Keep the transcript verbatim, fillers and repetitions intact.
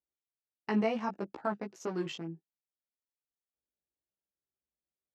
And they have the perfect solution.